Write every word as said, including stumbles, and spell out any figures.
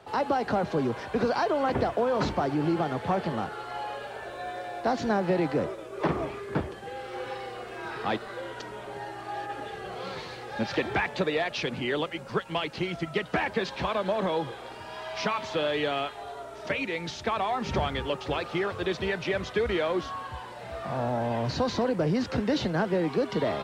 I buy a car for you because I don't like that oil spot you leave on a parking lot. That's not very good. I... Let's get back to the action here. Let me grit my teeth and get back as Kanemoto chops a uh, fading Scott Armstrong, it looks like, here at the Disney M G M Studios. Oh, so sorry, but his condition not very good today.